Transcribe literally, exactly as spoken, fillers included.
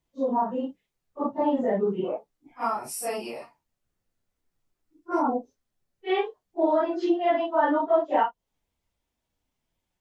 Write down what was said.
सुना भी उतना ही जरूरी है। हाँ सही है। हाँ फिर कोर इंजीनियरिंग वालों का क्या?